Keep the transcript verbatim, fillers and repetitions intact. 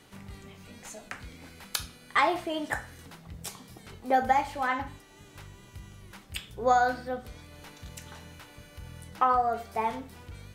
I think so. I think the best one was all of them.